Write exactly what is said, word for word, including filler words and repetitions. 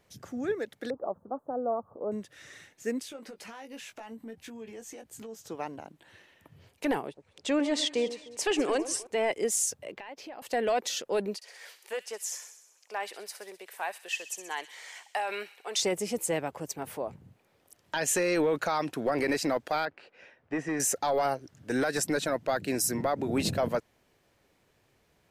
cool mit Blick aufs Wasserloch und sind schon total gespannt, mit Julius jetzt loszuwandern. Genau, Julius steht zwischen uns, der ist Guide hier auf der Lodge und wird jetzt gleich uns vor dem Big Five beschützen. Nein, ähm, und stellt sich jetzt selber kurz mal vor. I say welcome to Hwange National Park. This is our the largest national park in Zimbabwe, which covers